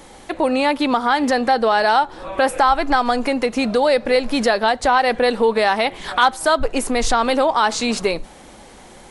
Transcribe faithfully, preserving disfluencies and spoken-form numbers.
पूर्णिया की महान जनता द्वारा प्रस्तावित नामांकन तिथि दो अप्रैल की जगह चार अप्रैल हो गया है। आप सब इसमें शामिल हो, आशीष दें।